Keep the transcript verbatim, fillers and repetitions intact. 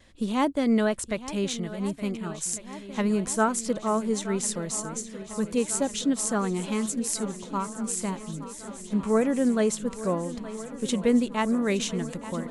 He had then no expectation of anything else, having exhausted all his resources, with the exception of selling a handsome suit of cloth and satin, embroidered and laced with gold, which had been the admiration of the court.